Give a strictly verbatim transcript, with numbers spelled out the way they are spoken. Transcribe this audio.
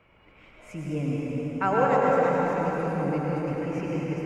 Si bien ahora que estamos en estos momentos difíciles de